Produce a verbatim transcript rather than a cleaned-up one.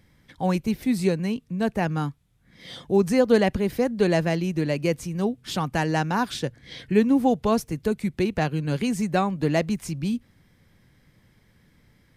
ont été fusionnés, notamment. Au dire de la préfète de la vallée de la Gatineau, Chantal Lamarche, le nouveau poste est occupé par une résidente de l'Abitibi